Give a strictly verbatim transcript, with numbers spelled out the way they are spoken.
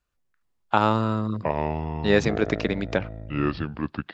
Ah, y ella siempre te quiere imitar. Ah, y ella siempre te